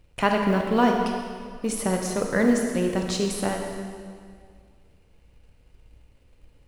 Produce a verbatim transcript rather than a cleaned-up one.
Caddick not like, he said so earnestly that she said,